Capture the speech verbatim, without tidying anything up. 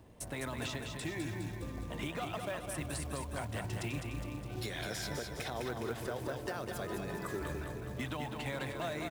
Staying on the ship too, and he got a fancy bespoke identity. Yes, but Calrid would have felt left out if I didn't include him. You don't care if I